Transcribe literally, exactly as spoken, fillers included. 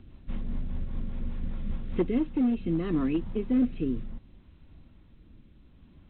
The destination memory is empty.